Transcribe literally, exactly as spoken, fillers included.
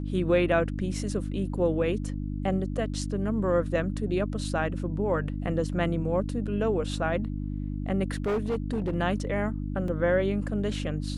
He weighed out pieces of equal weight and attached a number of them to the upper side of a board and as many more to the lower side, and exposed it to the night air under varying conditions.